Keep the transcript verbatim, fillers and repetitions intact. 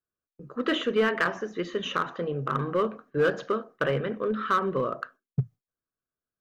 Guter studierte Geisteswissenschaften in Bamberg, Würzburg, Bremen und Hamburg.